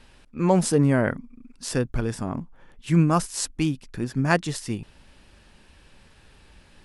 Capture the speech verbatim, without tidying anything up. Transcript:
"Monseigneur," said Pelisson, "you must speak to his Majesty."